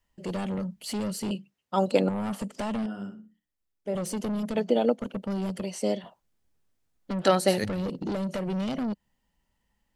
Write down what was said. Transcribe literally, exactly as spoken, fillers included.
retirarlo, sí o sí, aunque no afectara, pero sí tenían que retirarlo porque podía crecer. Entonces, Sí. pues, la intervinieron